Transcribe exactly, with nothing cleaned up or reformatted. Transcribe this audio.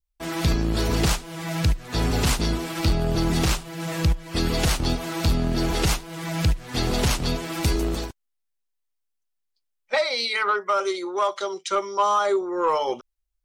Hey everybody, welcome to my world.